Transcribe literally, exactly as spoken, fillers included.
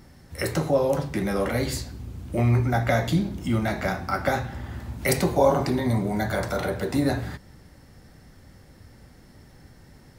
Este jugador tiene dos reyes, una K aquí y una K acá. Este jugador no tiene ninguna carta repetida.